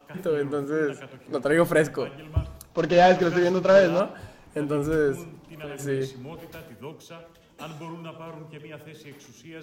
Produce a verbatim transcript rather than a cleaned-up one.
Entonces lo traigo fresco. Porque ya es que lo estoy viendo otra vez, ¿no? Entonces, sí.